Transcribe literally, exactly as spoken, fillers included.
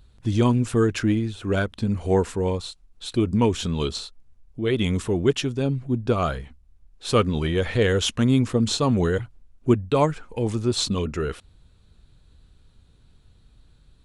The young fir trees, wrapped in hoarfrost, stood motionless, waiting for which of them would die. Suddenly a hare springing from somewhere would dart over the snowdrift.